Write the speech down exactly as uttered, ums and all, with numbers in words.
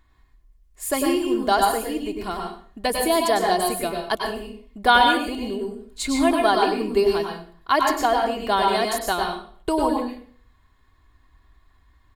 ਸਹੀ ਹੁੰਦਾ ਸਹੀ ਦਿਖਾ ਦੱਸਿਆ ਜਾਂਦਾ ਸੀਗਾ ਅਤੇ ਗਾਣੇ ਦਿਲ ਨੂੰ ਛੂਹਣ ਵਾਲੇ ਹੁੰਦੇ ਹਨ। ਅੱਜ ਕੱਲ੍ਹ ਦੇ ਗਾਣਿਆਂ 'ਚ ਤਾਂ ਢੋਲ